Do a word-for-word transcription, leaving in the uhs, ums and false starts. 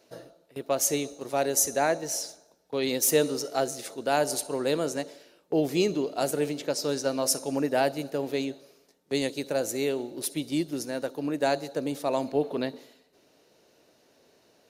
repassei por várias cidades, conhecendo as dificuldades, os problemas, né? Ouvindo as reivindicações da nossa comunidade, então veio, venho aqui trazer os pedidos, né, da comunidade e também falar um pouco, né,